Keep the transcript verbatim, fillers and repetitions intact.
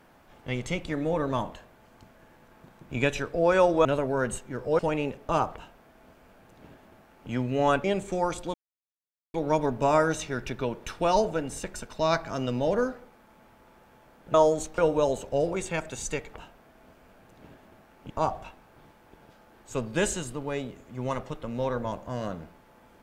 Now you take your motor mount. You got your oil, in other words, your oil pointing up. You want reinforced little rubber bars here to go twelve and six o'clock on the motor. Wells, oil wells always have to stick up. So this is the way you want to put the motor mount on.